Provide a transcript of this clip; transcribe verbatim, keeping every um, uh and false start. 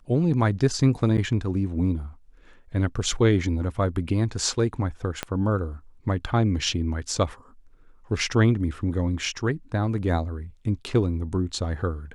only my disinclination to leave Weena, and a persuasion that if I began to slake my thirst for murder, my time machine might suffer, restrained me from going straight down the gallery and killing the brutes I heard.